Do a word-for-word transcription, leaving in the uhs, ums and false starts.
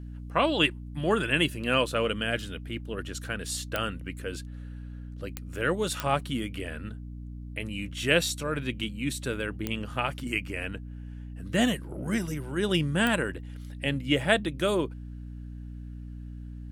Probably more than anything else, I would imagine that people are just kind of stunned because, like, there was hockey again, and you just started to get used to there being hockey again, and then it really, really mattered, and you had to go